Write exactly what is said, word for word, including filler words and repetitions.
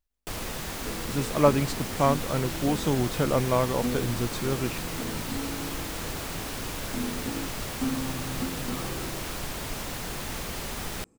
Es ist allerdings geplant, eine große Hotelanlage auf der Insel zu errichten.